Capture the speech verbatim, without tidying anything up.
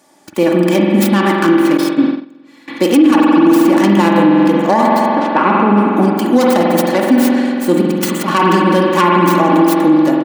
deren Kenntnisnahme anfechten. Beinhalten muss die Einladung den Ort, das Datum und die Uhrzeit des Treffens sowie die zu verhandelnden Tagungsordnungspunkte.